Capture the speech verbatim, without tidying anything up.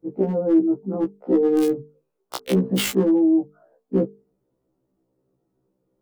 יותר נותנות איזשהו